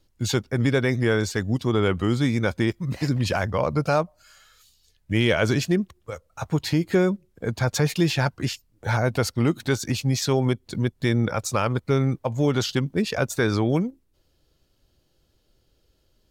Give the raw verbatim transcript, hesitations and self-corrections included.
ist jetzt, entweder denken die, das ist der Gute oder der Böse, je nachdem, wie sie mich eingeordnet haben. Nee, also ich nehme Apotheke, äh, tatsächlich habe ich halt das Glück, dass ich nicht so mit, mit den Arzneimitteln, obwohl das stimmt nicht, als der Sohn